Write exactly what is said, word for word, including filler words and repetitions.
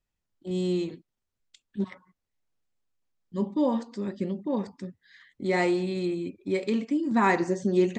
E no Porto, aqui no Porto. E aí, e ele tem vários, assim, ele